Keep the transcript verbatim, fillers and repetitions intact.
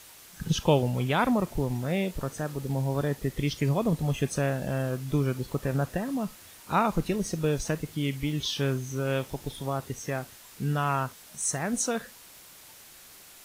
книжковому ярмарку. Ми про це будемо говорити трішки згодом, тому що це е, дуже дискутивна тема. А хотілося б все-таки більше сфокусуватися на сенсах